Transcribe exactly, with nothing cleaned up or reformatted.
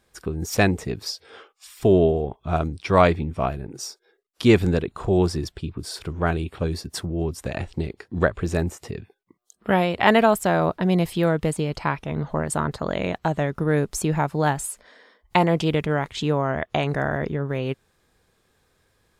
incentives for um, driving violence, given that it causes people to sort of rally closer towards their ethnic representative. Right. And it also, I mean, if you're busy attacking horizontally other groups, you have less energy to direct your anger, your rage.